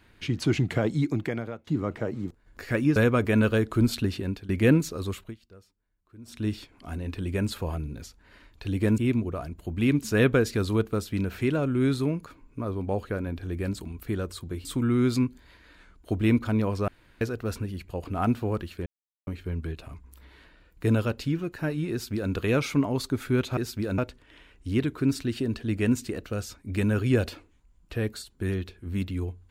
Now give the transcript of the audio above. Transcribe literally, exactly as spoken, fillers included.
zwischen K I und generativer K I. K I ist selber generell künstliche Intelligenz, also sprich, dass künstlich eine Intelligenz vorhanden ist. Intelligenz geben oder ein Problem selber ist ja so etwas wie eine Fehlerlösung. Also man braucht ja eine Intelligenz, um Fehler zu, zu lösen. Problem kann ja auch sein, ich weiß etwas nicht, ich brauche eine Antwort, ich will, ich will ein Bild haben. Generative K I ist, wie Andreas schon ausgeführt hat, ist wie hat jede künstliche Intelligenz, die etwas generiert. Text, Bild, Video.